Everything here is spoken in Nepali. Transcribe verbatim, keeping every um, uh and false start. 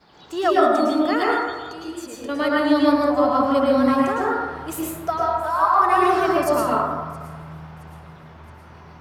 ती उद्योगका ती क्षेत्रमा नियमनको अभावले मनाइ त स्तब्ध बनाइरहेको छ।